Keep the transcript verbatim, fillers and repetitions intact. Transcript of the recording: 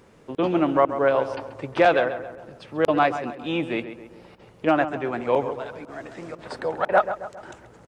aluminum rub rails together, it's real nice and easy. You don't have to do any overlapping or anything. You'll just go right up.